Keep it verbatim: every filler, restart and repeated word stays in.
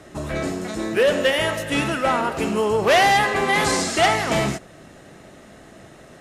They'll dance to the rock and roll.